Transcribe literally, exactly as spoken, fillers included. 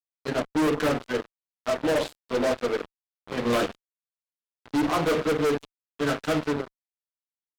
in a poor country have lost the lottery in life. The underprivileged in a country that